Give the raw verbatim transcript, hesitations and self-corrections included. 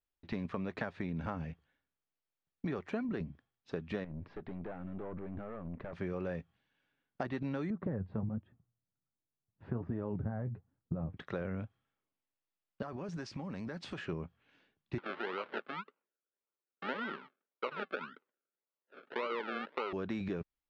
from the caffeine high. "You're trembling," said Jane, sitting down and ordering her own café au lait. "I didn't know you cared so much." "Filthy old hag," laughed Clara. "I was this morning, that's for sure." "Did you hear what happened?" "No, what happened?" Forward ego.